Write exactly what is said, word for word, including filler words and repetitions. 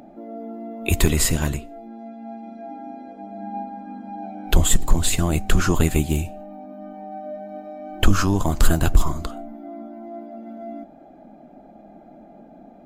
et te laisser aller. Ton subconscient est toujours éveillé, toujours en train d'apprendre.